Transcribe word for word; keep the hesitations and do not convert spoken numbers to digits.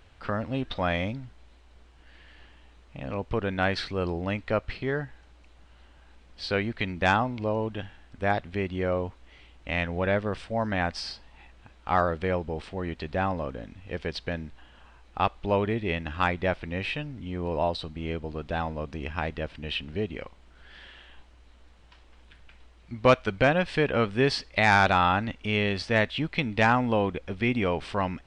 currently playing. And it'll put a nice little link up here. So you can download that video and whatever formats are available for you to download in. If it's been uploaded in high definition, you will also be able to download the high definition video. But the benefit of this add-on is that you can download a video from